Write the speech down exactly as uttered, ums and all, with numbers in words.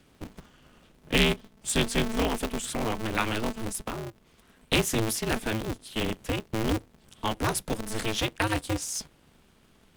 Et c'est là, en fait, où sont la maison principale. Et c'est aussi la famille qui a été mise en place pour diriger Arrakis.